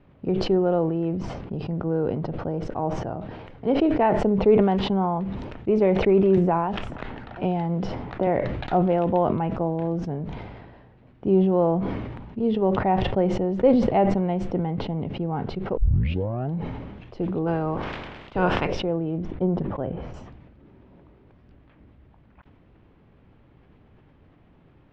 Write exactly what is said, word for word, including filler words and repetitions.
your two little leaves you can glue into place also. And if you've got some three-dimensional, these are three D Zots, and they're available at Michael's and the usual usual craft places. They just add some nice dimension if you want to put one to glue to affix your leaves into place.